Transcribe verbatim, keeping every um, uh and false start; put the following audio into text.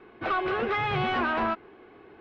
हम हैं